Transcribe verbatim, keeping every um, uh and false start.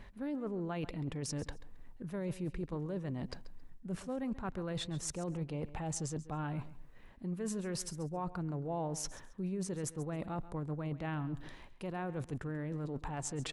Very little light enters it. Very few people live in it. The floating population of Skeldergate passes it by, and visitors to the Walk on the Walls, who use it as the way up or the way down, get out of the dreary little passage